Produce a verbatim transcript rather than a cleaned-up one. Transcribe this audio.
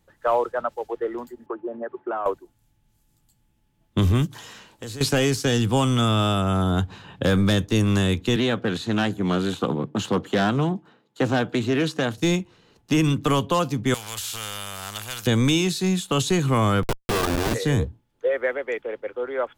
τα όργανα που αποτελούν την οικογένεια του φλάουτου. Mm-hmm. Εσείς θα είστε λοιπόν ε, με την κυρία Περσινάκη μαζί στο, στο πιάνο και θα επιχειρήσετε αυτή την πρωτότυπη, όπως αναφέρετε, μοίηση στο σύγχρονο ρεπερτόριο, έτσι? Ε, βέβαια, βέβαια, το ρεπερτόριο αυτό